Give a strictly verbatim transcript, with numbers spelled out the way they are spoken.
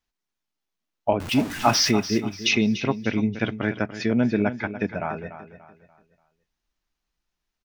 Oggi ha sede il Centro per l'Interpretazione della Cattedrale.